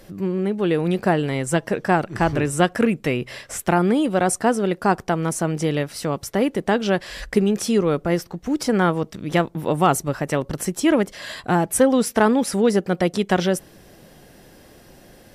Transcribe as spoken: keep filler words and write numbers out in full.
наиболее уникальные зак- кадры закрытой страны. Вы рассказывали, как там на самом деле все обстоит, и также, комментируя поездку Путина, вот я вас бы хотела процитировать, целую страну свозят на такие торжественные